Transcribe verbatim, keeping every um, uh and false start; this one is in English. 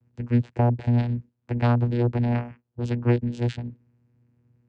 The Greek god Pan, the god of the open air, was a great musician.